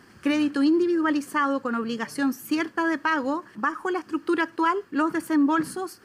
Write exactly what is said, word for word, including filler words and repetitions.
Crédito individualizado con obligación cierta de pago. Bajo la estructura actual, los desembolsos